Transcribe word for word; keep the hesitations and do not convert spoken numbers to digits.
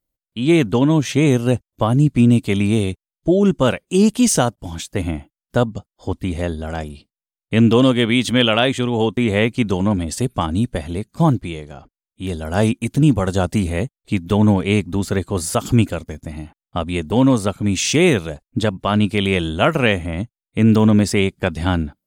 ये दोनों शेर पानी पीने के लिए पूल पर एक ही साथ पहुंचते हैं। तब होती है लड़ाई। इन दोनों के बीच में लड़ाई शुरू होती है कि दोनों में से पानी पहले कौन पिएगा। ये लड़ाई इतनी बढ़ जाती है कि दोनों एक दूसरे को जख्मी कर देते हैं। अब ये दोनों जख्मी शेर जब पानी के लिए लड़ रहे हैं, इन दोनों में से एक का ध्यान